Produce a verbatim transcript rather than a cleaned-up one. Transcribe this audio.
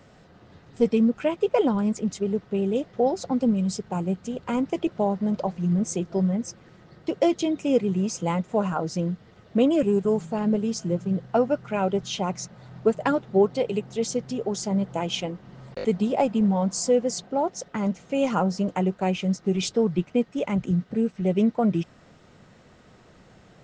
The Democratic Alliance in Tswelopele calls on the municipality and the Department of Human Settlements to urgently release land for housing. Many rural families live in overcrowded shacks without water, electricity or sanitation. The D A demands service plots and fair housing allocations to restore dignity and improve living conditions.